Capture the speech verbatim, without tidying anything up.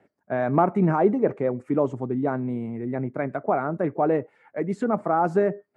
eh, Martin Heidegger, che è un filosofo degli anni, degli anni trenta quaranta, il quale eh, disse una frase